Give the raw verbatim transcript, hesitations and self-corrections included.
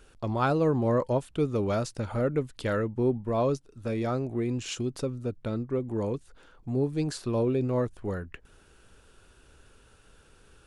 A mile or more off to the west, a herd of caribou browsed the young green shoots of the tundra growth, moving slowly northward.